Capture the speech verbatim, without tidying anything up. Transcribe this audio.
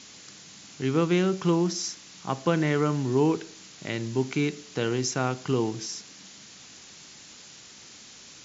Rivervale Close Upper Neram Road and Bukit Teresa Close